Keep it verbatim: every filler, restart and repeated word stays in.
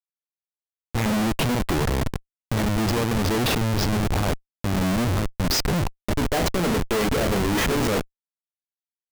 and you can't do it. And these organizations need help, and you help them still. That's one of the big evolutions of